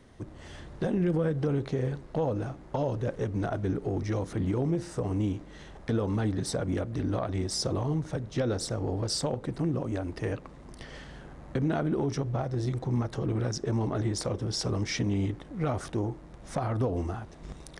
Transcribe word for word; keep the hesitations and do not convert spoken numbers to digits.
در این روایت داره که قال عاد ابن ابی الاوجاع فی الیوم الثانی الی مجلس ابی عبدالله علیه السلام فجلس و ساکت لا ینطق. ابن ابی الاوجاع بعد از این که مطالب از امام علیه السلام شنید رفت و فردا اومد.